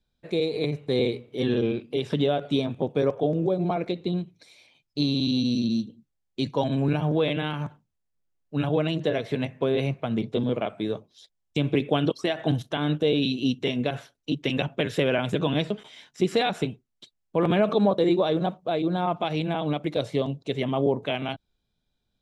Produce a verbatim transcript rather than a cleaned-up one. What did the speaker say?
que este, el, eso lleva tiempo, pero con un buen marketing y, y con unas buenas, unas buenas interacciones puedes expandirte muy rápido. Siempre y cuando seas constante y, y tengas, y tengas perseverancia con eso, sí se hace. Por lo menos, como te digo, hay una, hay una página, una aplicación que se llama Workana,